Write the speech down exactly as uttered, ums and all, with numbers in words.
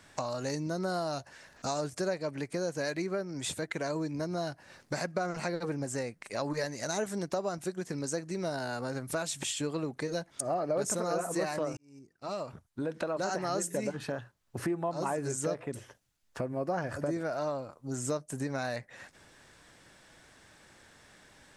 اه لان انا آه، قلت لك قبل كده تقريبا، مش فاكر قوي ان انا بحب اعمل حاجه بالمزاج، او يعني انا عارف ان طبعا فكره المزاج دي ما ما تنفعش في الشغل وكده. اه لو انت بس ف... انا لا قصدي بص، يعني. اه لا انت لو لا فاتح انا بيت يا قصدي باشا وفي ماما قصدي عايزه تاكل، بالظبط. فالموضوع دي هيختلف. اه بالظبط دي معاك.